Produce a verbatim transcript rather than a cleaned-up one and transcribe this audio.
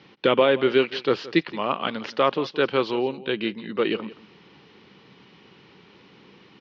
Dabei bewirkt das Stigma einen Status der Person, der gegenüber ihren